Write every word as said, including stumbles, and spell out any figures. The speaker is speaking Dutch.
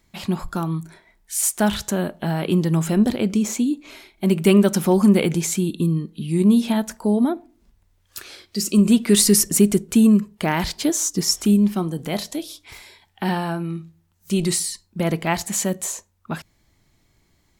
nog kan starten uh, in de november-editie. En ik denk dat de volgende editie in juni gaat komen. Dus in die cursus zitten tien kaartjes, dus tien van de dertig, um, die dus bij de kaartenset... Wacht.